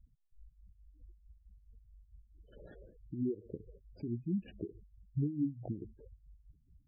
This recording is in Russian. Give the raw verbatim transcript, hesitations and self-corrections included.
Сверху сердечко, Новый год.